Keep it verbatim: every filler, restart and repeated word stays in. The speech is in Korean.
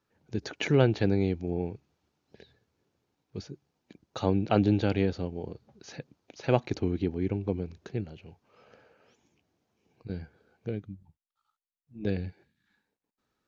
근데 특출난 재능이 뭐, 무슨 가운 앉은 자리에서 뭐 세, 세 바퀴 돌기 뭐 이런 거면 큰일 나죠. 네. 그러니까 네.